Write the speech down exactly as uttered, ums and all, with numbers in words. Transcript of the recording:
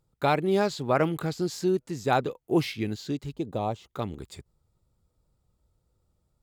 کارنیہَس ورم کھسنہٕ سۭتۍ تہٕ زِیٛادٕ اوٚش یِنہٕ سۭتۍ ہٮ۪کہِ گاش کم گٔژھِتھ۔